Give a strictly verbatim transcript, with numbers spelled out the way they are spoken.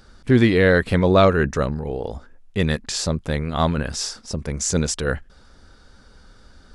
Through the air came a louder drum roll, in it something ominous, something sinister.